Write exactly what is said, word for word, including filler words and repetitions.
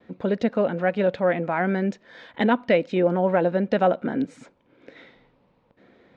political and regulatory environment and update you on all relevant developments.